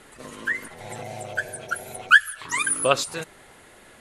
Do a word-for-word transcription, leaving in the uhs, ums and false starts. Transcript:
Bustin'.